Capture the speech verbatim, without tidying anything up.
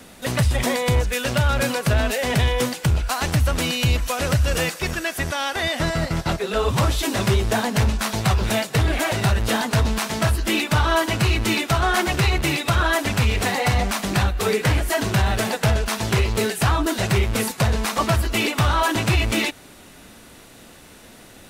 दिलदार नजारे हैं आज ज़मीं पर उतरे कितने सितारे हैं। अगलो होश नमी दानम हम है दिल है और जानम बस दीवानगी दीवानगी दीवानगी है ना कोई रहसन ना रहबर ये इल्जाम लगे किस पर बस दीवानगी दी